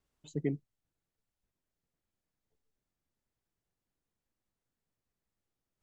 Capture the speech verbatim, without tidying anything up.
نفسك انت.